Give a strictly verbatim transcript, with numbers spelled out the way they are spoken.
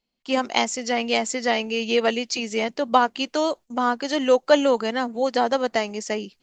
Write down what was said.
कि हम ऐसे जाएंगे ऐसे जाएंगे, ये वाली चीजें हैं, तो बाकी तो वहां के जो लोकल लोग हैं ना वो ज्यादा बताएंगे सही।